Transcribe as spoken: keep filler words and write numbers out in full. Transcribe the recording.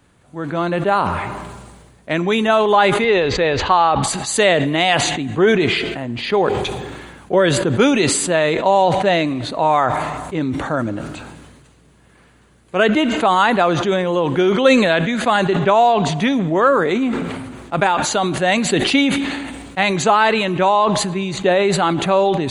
We're going to die. And we know life is, as Hobbes said, nasty, brutish, and short. Or as the Buddhists say, all things are impermanent. But I did find, I was doing a little Googling, and I do find that dogs do worry about some things. The chief anxiety in dogs these days, I'm told, is